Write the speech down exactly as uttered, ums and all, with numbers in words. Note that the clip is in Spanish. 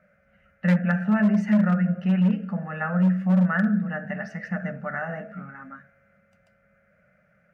Reemplazó a Lisa Robin Kelly como Laurie Forman durante la sexta temporada del programa.